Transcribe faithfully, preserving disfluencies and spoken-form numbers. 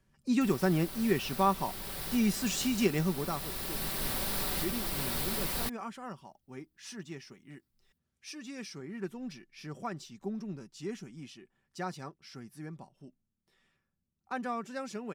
一九九三年一月十八号，第四十七届联合国大会决定每年的三月二十二号为世界水日。世界水日的宗旨是唤起公众的节水意识，加强水资源保护。按照浙江省委